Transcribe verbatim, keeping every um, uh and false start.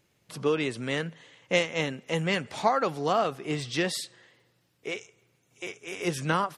responsibility as men. And, and, and man, part of love is just, it, it, it's not